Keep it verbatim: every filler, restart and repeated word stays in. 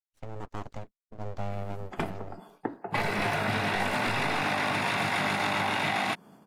segunda parte donde